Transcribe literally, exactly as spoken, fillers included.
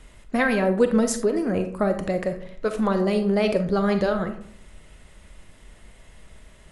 "Marry, I would most willingly," cried the beggar, "but for my lame leg and blind eye."